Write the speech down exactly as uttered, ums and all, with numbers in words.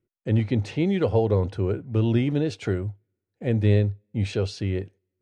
and you continue to hold on to it, believing it's true, and then you shall see it